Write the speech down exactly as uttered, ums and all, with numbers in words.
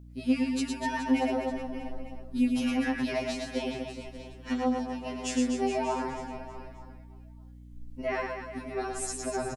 You do not know, you cannot yet think how loving and true they are. Now you must go.